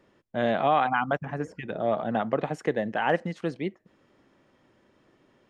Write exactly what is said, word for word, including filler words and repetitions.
اه آه، انا عامه حاسس كده، اه انا برضو حاسس كده. انت عارف نيد فور سبيد؟